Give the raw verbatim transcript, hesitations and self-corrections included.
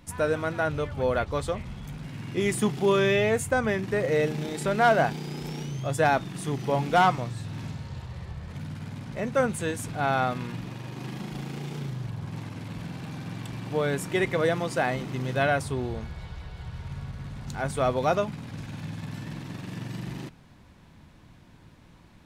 está demandando por acoso y supuestamente él no hizo nada. O sea, supongamos. Entonces, um, pues quiere que vayamos a intimidar a su a su abogado.